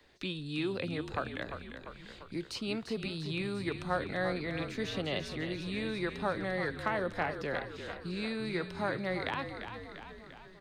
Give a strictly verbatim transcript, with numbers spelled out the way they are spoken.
be you and your partner. Your team could be you, your partner, your nutritionist, your you, your partner, your chiropractor, you, your partner, your actor.